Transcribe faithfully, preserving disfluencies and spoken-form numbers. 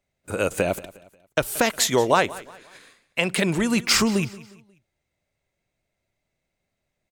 uh, theft, affects your life and can really truly